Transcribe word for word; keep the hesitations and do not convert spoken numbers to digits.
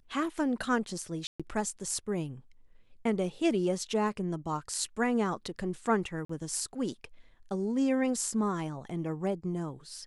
Half unconsciously she pressed the spring, and a hideous jack-in-the-box sprang out to confront her with a squeak, a leering smile, and a red nose.